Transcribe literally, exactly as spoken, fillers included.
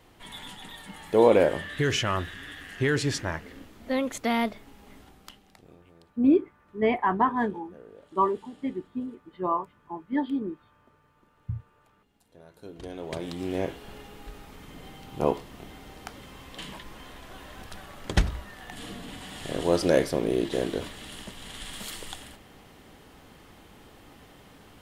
Då var det då. Here, Sean. Here's your snack. Thanks, Dad. Smith naît à Marengo, dans le comté de King George, en Virginie. Can I cook dinner while you eating that? Nope. And what's next on the agenda?